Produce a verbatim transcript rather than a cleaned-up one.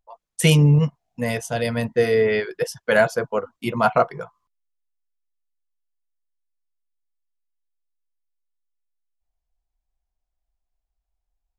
sin necesariamente desesperarse por ir más rápido.